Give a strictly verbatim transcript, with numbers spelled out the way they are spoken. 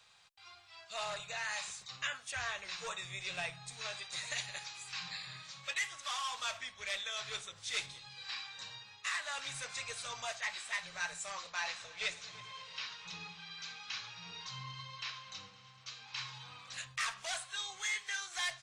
Oh, you guys, I'm trying to record this video like two hundred times. But this is for all my people that love you some chicken. I love me some chicken so much, I decided to write a song about it, so listen. I bust the windows, I